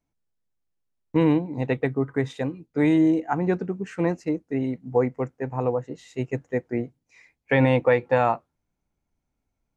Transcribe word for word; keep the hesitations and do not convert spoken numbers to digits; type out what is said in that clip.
হুম, এটা একটা good question. তুই, আমি যতটুকু শুনেছি তুই বই পড়তে ভালোবাসিস, সেই ক্ষেত্রে তুই ট্রেনে কয়েকটা